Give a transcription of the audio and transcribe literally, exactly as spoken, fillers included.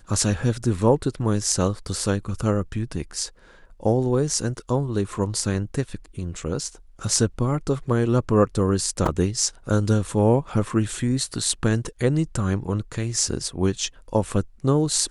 as I have devoted myself to psychotherapeutics, always and only from scientific interest, as a part of my laboratory studies, and therefore have refused to spend any time on cases which offered no